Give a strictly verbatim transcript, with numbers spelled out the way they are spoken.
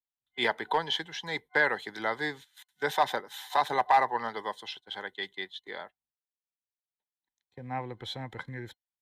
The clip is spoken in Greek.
η απεικόνισή τους είναι υπέροχη. Δηλαδή δεν θα, ήθελα, θα ήθελα πάρα πολύ να το δω αυτό σε τέσσερα κέι και έιτς ντι αρ. Και να βλέπεις ένα παιχνίδι